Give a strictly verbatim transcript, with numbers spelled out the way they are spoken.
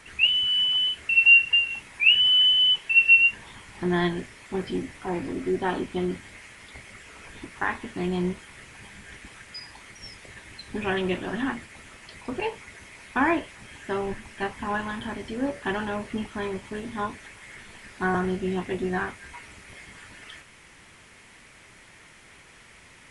And then once you are able to do that, you can keep practicing and try and get really high. Okay? Alright, so that's how I learned how to do it. I don't know if me playing the flute helped. Uh, maybe you have to do that